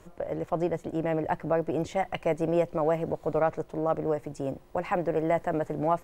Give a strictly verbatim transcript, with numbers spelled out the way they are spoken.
لفضيلة الإمام الأكبر بإنشاء أكاديمية مواهب وقدرات للطلاب الوافدين، والحمد لله تمت الموافقة